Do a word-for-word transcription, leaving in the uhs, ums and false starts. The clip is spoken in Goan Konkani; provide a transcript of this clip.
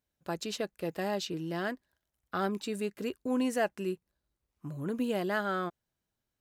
येवपाची शक्यताय आशिल्ल्यान आमची विक्री उणी जातली म्हूण भियेलां हांव.